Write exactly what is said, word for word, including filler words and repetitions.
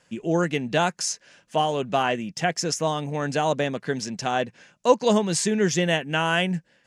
the Oregon Ducks, followed by the Texas Longhorns, Alabama Crimson Tide, Oklahoma Sooners in at nine,